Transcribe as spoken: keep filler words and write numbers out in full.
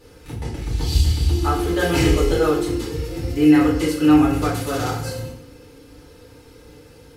Africa నుండి కొత్తగా వచ్చింది. దీన్ని ఎవరు తీసుకున్నా వన్ ఫార్టీ ఫోర్ అవర్స్